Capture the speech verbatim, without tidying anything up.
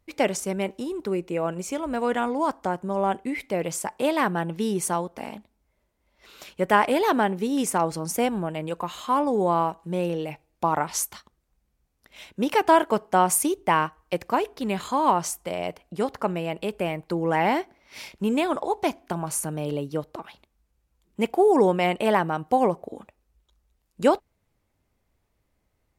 yhteydessä ja meidän intuitioon, niin silloin me voidaan luottaa, että me ollaan yhteydessä elämän viisauteen. Ja tämä elämän viisaus on semmoinen, joka haluaa meille parasta. Mikä tarkoittaa sitä, että kaikki ne haasteet, jotka meidän eteen tulee, niin ne on opettamassa meille jotain. Ne kuuluu meidän elämän polkuun. Jot-